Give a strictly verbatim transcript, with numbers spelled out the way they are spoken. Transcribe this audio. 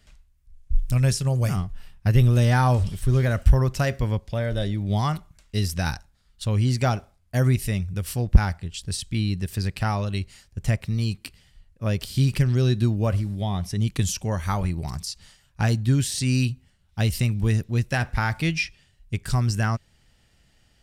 No nice, no white. No. I think Leao, if we look at a prototype of a player that you want, is that. So he's got everything, the full package, the speed, the physicality, the technique. Like, he can really do what he wants, and he can score how he wants. I do see, I think with, with that package, it comes down